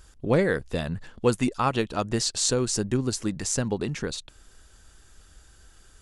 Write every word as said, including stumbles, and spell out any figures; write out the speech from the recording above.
Where, then, was the object of this so sedulously dissembled interest?